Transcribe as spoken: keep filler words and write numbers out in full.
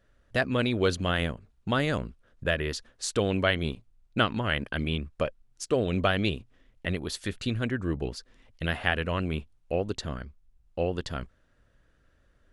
That money was my own. My own. That is, stolen by me. Not mine, I mean, but stolen by me. And it was fifteen hundred rubles, and I had it on me all the time. All the time.